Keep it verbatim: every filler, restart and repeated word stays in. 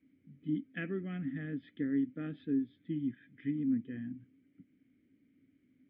The Everyone Has Gary Buss's Thief dream again.